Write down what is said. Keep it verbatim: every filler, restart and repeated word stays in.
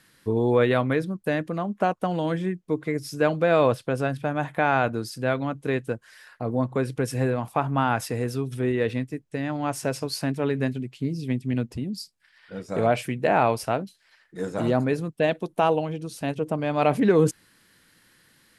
Boa, e ao mesmo tempo não tá tão longe, porque se der um B O, se precisar ir no supermercado, se der alguma treta, alguma coisa precisa resolver uma farmácia, resolver, a gente tem um acesso ao centro ali dentro de quinze, vinte minutinhos. Eu Exato, acho ideal, sabe? E ao exato. mesmo tempo tá longe do centro também é maravilhoso.